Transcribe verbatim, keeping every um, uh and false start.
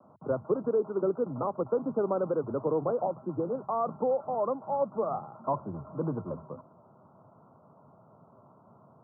റെഫ്രിജറേറ്ററുകൾക്ക് നാൽപ്പത്തഞ്ച് ശതമാനം വരെ വിലക്കുറവുമായി ഓക്സിജനിൽ ആർക്കോ Onam offer. Oxygen, the digital expert.